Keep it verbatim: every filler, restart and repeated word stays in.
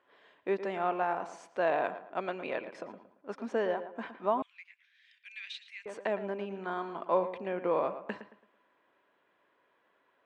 Utan jag har läst eh, ja, men mer liksom, vad ska man säga, vanliga universitetsämnen innan och nu då